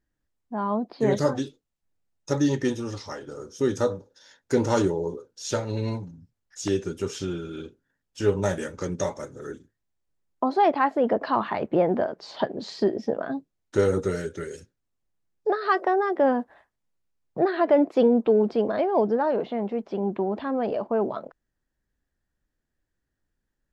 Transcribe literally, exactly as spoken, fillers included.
了解。因为它另它另一边就是海的，所以它跟它有相接的，就是只有奈良跟大阪而已。哦，所以它是一个靠海边的城市，是吗？对对对。那它跟那个，那它跟京都近吗？因为我知道有些人去京都，他们也会往